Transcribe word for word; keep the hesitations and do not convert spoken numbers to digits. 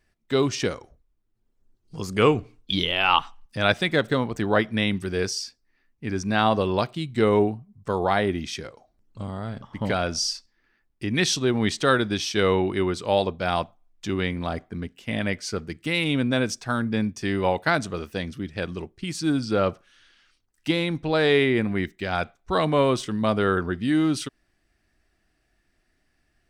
Go show. Let's go. Yeah. And I think I've come up with the right name for this. It is now the Lucky Go Variety Show. All right. Because initially when we started this show, it was all about doing like the mechanics of the game, and then it's turned into all kinds of other things. We'd had little pieces of gameplay, and we've got promos from other and reviews from